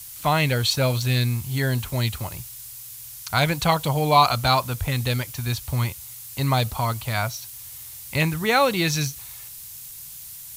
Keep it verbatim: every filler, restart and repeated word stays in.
find ourselves in here in twenty twenty. I haven't talked a whole lot about the pandemic to this point in my podcast. And the reality is, is